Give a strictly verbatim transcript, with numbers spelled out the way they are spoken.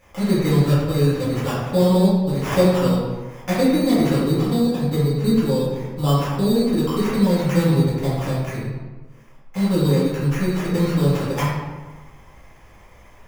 You can build websites that is not formal, but is social. Everything that is original and individual belongs solely to the Christianized Germany of the tenth century. Overlay contributes to the influence of